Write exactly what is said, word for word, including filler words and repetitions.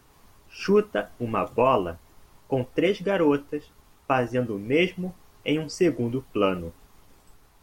Chuta uma bola com três garotas fazendo o mesmo em um segundo plano.